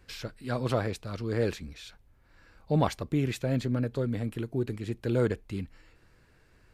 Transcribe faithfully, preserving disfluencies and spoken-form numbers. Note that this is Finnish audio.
ja osa heistä asui Helsingissä. Omasta piiristä ensimmäinen toimihenkilö kuitenkin sitten löydettiin